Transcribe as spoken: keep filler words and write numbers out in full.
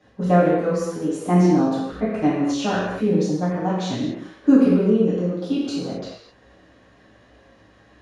without a ghostly sentinel to prick them with sharp fears and recollection, who could believe that they would keep to it?